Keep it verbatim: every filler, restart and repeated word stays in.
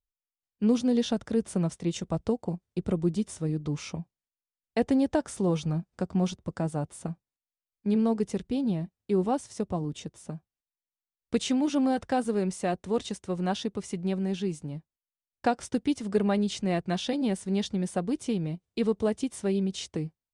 Нужно лишь открыться навстречу потоку и пробудить свою душу. Это не так сложно, как может показаться. Немного терпения, и у вас все получится. Почему же мы отказываемся от творчества в нашей повседневной жизни? Как вступить в гармоничные отношения с внешними событиями и воплотить свои мечты?